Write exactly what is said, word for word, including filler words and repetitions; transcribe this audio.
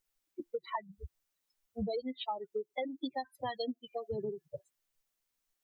بتتحدث وبعدين تشاركوا أنت كذا أنت كذا